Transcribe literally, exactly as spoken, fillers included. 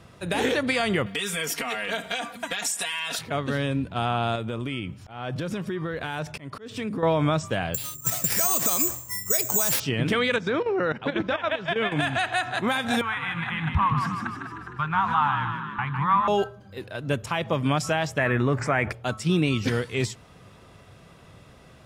That should be on your business card. Best stash. Covering uh, the league. Uh, Justin Freeberg asks, can Christian grow a mustache? Go with them. Great question. Can we get a Zoom? Or? Uh, we don't have a Zoom. We have to do it in, in post, but not live. I grow the type of mustache that it looks like a teenager is